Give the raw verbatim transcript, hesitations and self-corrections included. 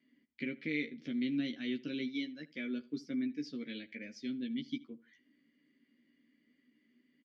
Creo que también hay, hay otra leyenda que habla justamente sobre la creación de México.